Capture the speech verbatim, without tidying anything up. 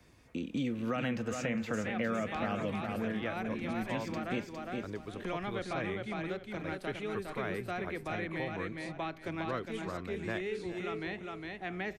you run into the same sort of error problem where yeah, you just it, it, and it was a popular saying, they fish for prey, like take cormorants, ropes around their necks.